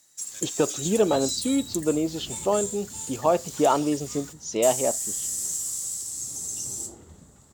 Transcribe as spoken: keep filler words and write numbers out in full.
Ich gratuliere meinen südsudanesischen Freunden, die heute hier anwesend sind, sehr herzlich.